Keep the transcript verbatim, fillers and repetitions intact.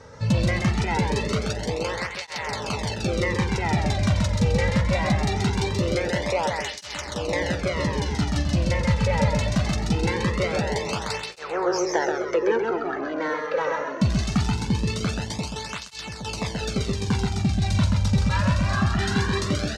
Tengo como Nina Clara.